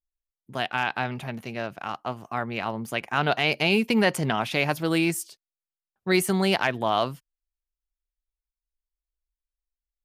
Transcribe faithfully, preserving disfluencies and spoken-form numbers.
Like, I I'm trying to think of of of Army albums, like, I don't know, a anything that Tinashe has released recently, I love.